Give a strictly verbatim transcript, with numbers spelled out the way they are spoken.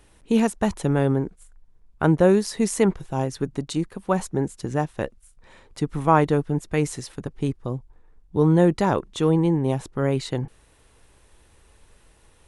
He has better moments, and those who sympathise with the Duke of Westminster's efforts to provide open spaces for the people will no doubt join in the aspiration.